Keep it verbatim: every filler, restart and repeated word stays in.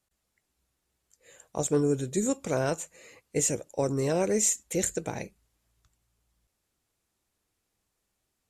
As men oer de duvel praat, is er ordinaris tichteby.